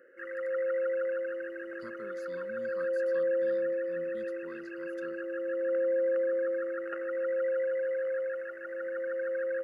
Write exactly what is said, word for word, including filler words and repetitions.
Pepper's Lonely Hearts Club Band and the Beach Boys after